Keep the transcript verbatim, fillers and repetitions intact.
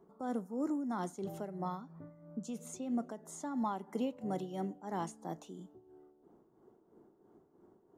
पर वो रूह नाजिल फरमा जिससे मुक़द्दसा मार्गरेट मरियम आरास्ता थी।